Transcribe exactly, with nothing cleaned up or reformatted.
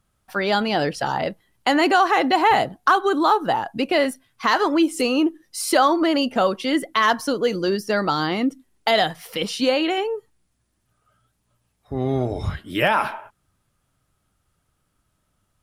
free on the other side, and they go head to head. I would love that, because haven't we seen so many coaches absolutely lose their mind at officiating? Oh, yeah.